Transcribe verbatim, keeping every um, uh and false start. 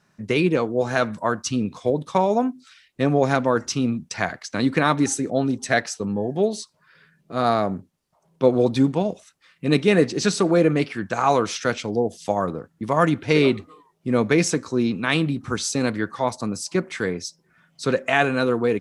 data, we'll have our team cold call them and we'll have our team text. Now you can obviously only text the mobiles, um, but we'll do both. And again, it's, it's just a way to make your dollars stretch a little farther. You've already paid, you know, basically ninety percent of your cost on the skip trace. So to add another way to